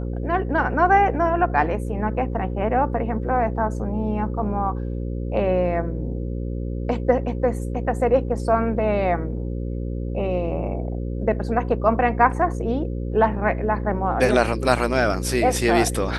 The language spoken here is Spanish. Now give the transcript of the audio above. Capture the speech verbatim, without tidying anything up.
no, no, no, de, no locales, sino que extranjeros, por ejemplo, de Estados Unidos, como eh, este, este, estas series que son de, eh, de personas que compran casas y las, re, las remueven. Las, las renuevan, sí, Eso. sí he visto.